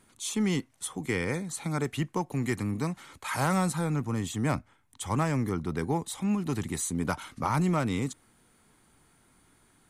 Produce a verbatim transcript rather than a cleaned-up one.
취미 소개, 생활의 비법 공개 등등 다양한 사연을 보내주시면 전화 연결도 되고 선물도 드리겠습니다. 많이 많이